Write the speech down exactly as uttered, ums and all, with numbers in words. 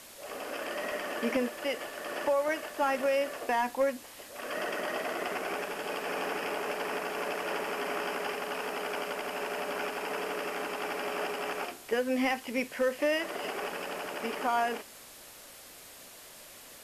You can sit forwards, sideways, backwards. Doesn't have to be perfect because